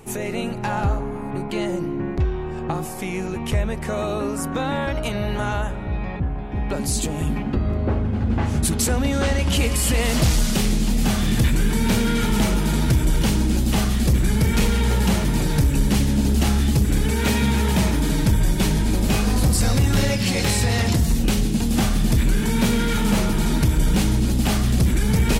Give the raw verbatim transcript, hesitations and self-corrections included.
fading out again. I feel the chemicals burn in my bloodstream. So tell me when it kicks in. So tell me when it kicks in.